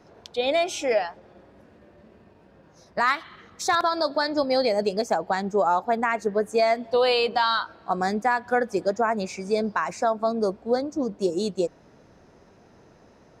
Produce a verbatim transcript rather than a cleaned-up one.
真的是。来，上方的关注没有点的点个小关注啊！欢迎大家直播间。对的，我们家哥儿几个抓紧时间把上方的关注点一点。